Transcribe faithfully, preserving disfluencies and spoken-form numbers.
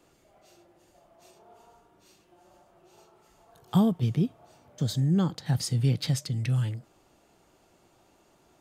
Our baby does not have severe chest indrawing.